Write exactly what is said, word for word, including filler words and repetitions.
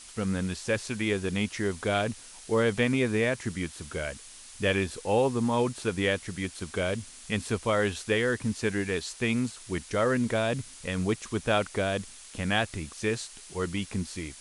from the necessity of the nature of God or of any of the attributes of God. That is, all the modes of the attributes of God, insofar as they are considered as things which are in God and which without God cannot exist or be conceived.